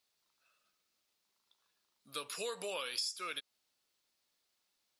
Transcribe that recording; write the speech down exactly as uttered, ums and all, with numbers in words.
The poor boy stood